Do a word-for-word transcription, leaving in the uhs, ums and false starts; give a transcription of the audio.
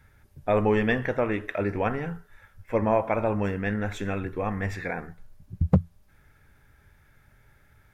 El moviment catòlic a Lituània formava part del moviment nacional lituà més gran.